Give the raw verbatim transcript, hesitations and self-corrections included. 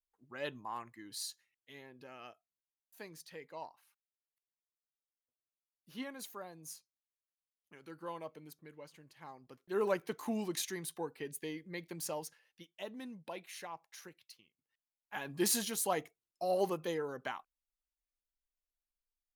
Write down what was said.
red mongoose, and uh, things take off. He and his friends, you know, they're growing up in this Midwestern town, but they're like the cool extreme sport kids. They make themselves the Edmond Bike Shop Trick Team. And this is just like all that they are about.